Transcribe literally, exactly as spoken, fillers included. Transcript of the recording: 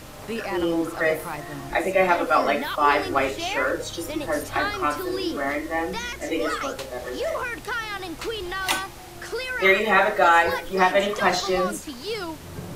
The animals of the Pride Lands. I think I have about like five white shirts just because I'm constantly wearing them and they just work with everything. You heard Kion and Queen Nala. There you have it, guys. If you have any questions,